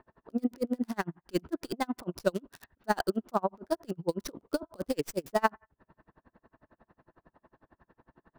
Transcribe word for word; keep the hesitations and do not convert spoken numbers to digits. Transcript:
của nhân viên ngân hàng, kiến thức kỹ năng phòng chống và ứng phó với các tình huống trộm cướp có thể xảy ra.